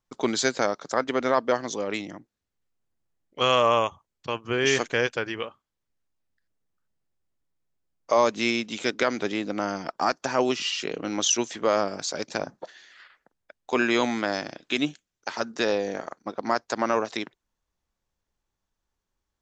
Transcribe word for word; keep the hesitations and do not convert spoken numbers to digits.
كنا نسيتها، كانت عندي بنلعب بيها واحنا صغيرين يا عم. اه اه، طب مش ايه فاكر. حكايتها دي بقى؟ اه دي دي كانت جامدة دي، ده انا قعدت احوش من مصروفي بقى ساعتها كل يوم آه، جنيه، لحد آه، ما جمعت تمنها ورحت جبت.